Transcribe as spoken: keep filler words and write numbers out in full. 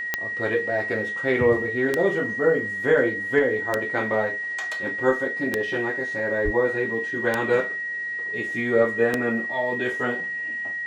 I'll put it back in its cradle over here. Those are very, very, very hard to come by in perfect condition. Like I said, I was able to round up a few of them in all different